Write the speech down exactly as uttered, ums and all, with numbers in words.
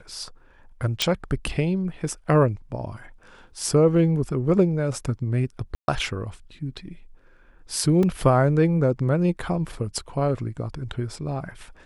eyes, and Jack became his errand boy, serving with a willingness that made a pleasure of duty. Soon finding that many comforts quietly got into his life,